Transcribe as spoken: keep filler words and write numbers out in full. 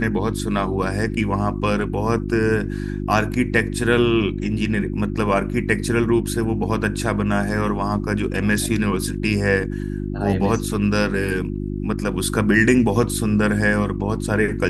ने बहुत सुना हुआ है कि वहाँ पर बहुत आर्किटेक्चरल इंजीनियर मतलब आर्किटेक्चरल रूप से वो बहुत अच्छा बना है, और वहाँ का जो एमएस यूनिवर्सिटी है हाँ वो बहुत एम एस सी। सुंदर, मतलब उसका बिल्डिंग बहुत सुंदर है और बहुत सारे